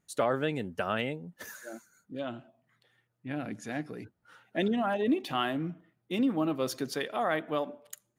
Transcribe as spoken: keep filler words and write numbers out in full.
starving and dying. Yeah, yeah, yeah, exactly. And, you know, at any time, any one of us could say, all right, well,